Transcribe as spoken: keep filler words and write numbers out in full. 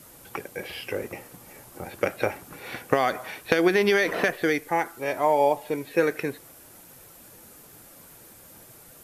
Get this straight. That's better. Right, so within your accessory pack there are some silicone